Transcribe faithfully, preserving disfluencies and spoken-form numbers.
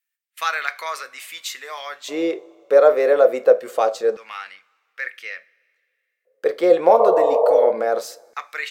fare la cosa difficile oggi per avere la vita più facile domani. Perché? Perché il mondo dell'e-commerce, a prescindere